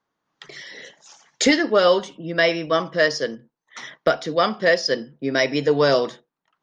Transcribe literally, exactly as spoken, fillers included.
To the world you may be one person, but to one person you may be the world.